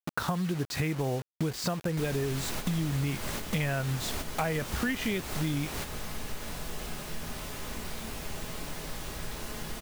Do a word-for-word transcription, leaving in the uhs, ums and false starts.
come to the table with something that is unique. And I appreciate the